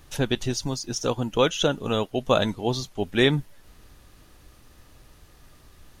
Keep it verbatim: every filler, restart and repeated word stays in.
Analphabetismus ist auch in Deutschland und Europa ein großes Problem.